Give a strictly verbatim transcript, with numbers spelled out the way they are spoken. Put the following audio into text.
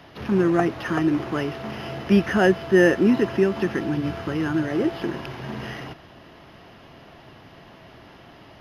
from the right time and place, because the music feels different when you play it on the right instrument.